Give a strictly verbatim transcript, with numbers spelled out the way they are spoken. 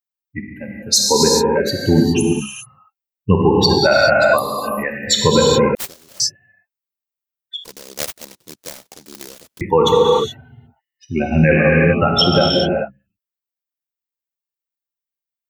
Että tässä kovettaisi tunnusta. Lopullista päättäisvaltaa viettäisi kovettaa. Pois, sillä hänellä on jotain sydämellä.